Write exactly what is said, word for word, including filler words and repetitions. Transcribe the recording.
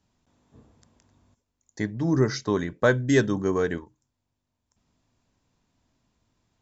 ты дура что ли победу говорю